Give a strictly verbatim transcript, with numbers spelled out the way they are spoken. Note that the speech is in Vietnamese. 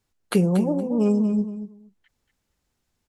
kiểu